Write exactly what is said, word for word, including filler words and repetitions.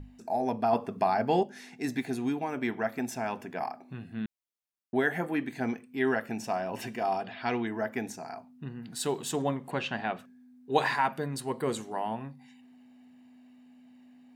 all about the Bible is because we want to be reconciled to God. Mm-hmm. Where have we become irreconciled to God? How do we reconcile? Mm-hmm. So, so one question I have, what happens, what goes wrong